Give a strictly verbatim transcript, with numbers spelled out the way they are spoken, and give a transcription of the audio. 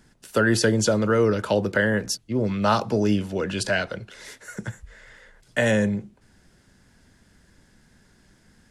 thirty seconds down the road, I called the parents. You will not believe what just happened. And